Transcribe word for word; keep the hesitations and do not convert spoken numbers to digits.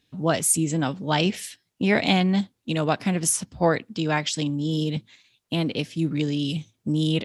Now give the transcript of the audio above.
what season of life you're in, you know, what kind of support do you actually need? And if you really need